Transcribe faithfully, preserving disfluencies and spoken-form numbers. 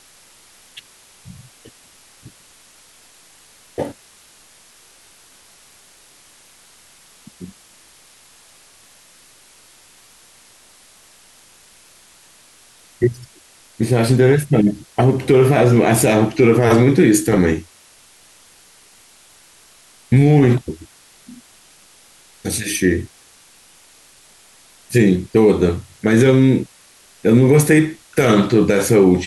Isso eu acho interessante. A ruptura faz, essa ruptura faz muito isso também. Muito assistir. Sim, toda. Mas eu, não- eu não gostei tanto dessa última.